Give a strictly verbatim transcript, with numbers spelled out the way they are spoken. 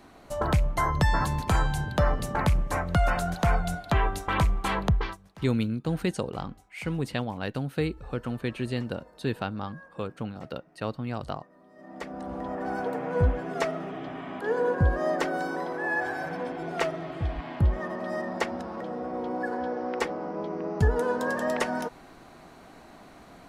又名东非走廊，是目前往来东非和中非之间的最繁忙和重要的交通要道。